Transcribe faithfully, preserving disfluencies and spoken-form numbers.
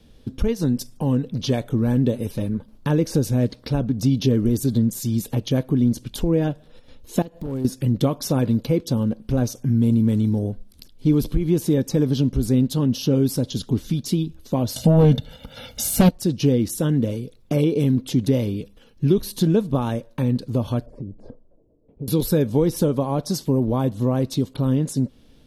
Present on Jacaranda F M, Alex has had club D J residencies at Jacqueline's Pretoria, Fat Boys and Dockside in Cape Town, plus many, many more. He was previously a television presenter on shows such as Graffiti, Fast Forward, Saturday Sunday, A M Today, Looks to Live By, and The Hot Seat. He's also a voiceover artist for a wide variety of clients,